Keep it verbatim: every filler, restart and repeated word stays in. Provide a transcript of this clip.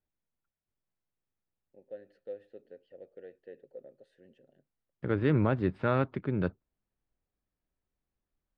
お金使う人ってキャバクラ行ったりとかなんかするんじゃない？だから全部マジで繋がってくんだ。